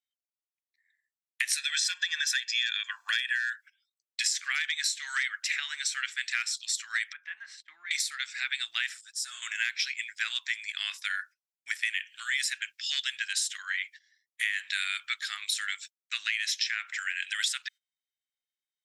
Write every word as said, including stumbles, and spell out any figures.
And so there was something in this idea of a writer describing a story or telling a sort of fantastical story, but then the story sort of having a life of its own and actually enveloping the author within it. Marias had been pulled into this story and uh, become sort of the latest chapter in it. And there was something